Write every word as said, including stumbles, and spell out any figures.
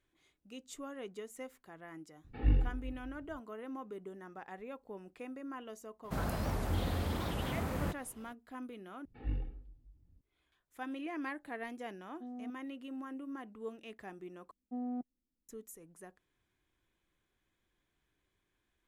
gi chuore Joseph Karanja. Kambino nodongore mobedo namba ariyo kuom kembe maloso kong'o. Headquarters mag kambino. Familia mar Karanja no ema nigi mwandu maduong' e kambino. Suits exact.